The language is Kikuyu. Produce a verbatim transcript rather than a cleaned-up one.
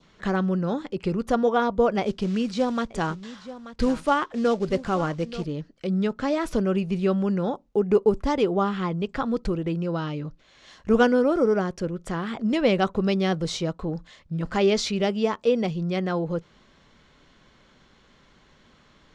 karamuno ikiruta mugambo na ikimijia mata tufa no gutheka wathekire nyoka ya sonorithirio muno undu utari wahanika muturire-ini wayo rugano ruru ruraturuta ni wega kumenya thu ciaku nyoka yeciragia ina hinya na uhoti